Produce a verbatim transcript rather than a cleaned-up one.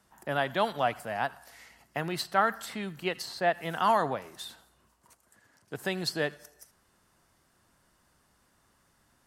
And I don't like that. And we start to get set in our ways. The things that